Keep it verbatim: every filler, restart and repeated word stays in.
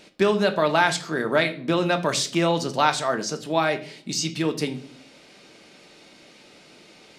building up our last career, right? Building up our skills as last artists. That's why you see people taking